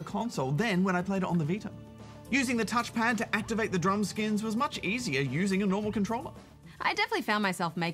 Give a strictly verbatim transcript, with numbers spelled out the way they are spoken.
the console than when I played it on the Vita. Using the touchpad to activate the drum skins was much easier using a normal controller. I definitely found myself making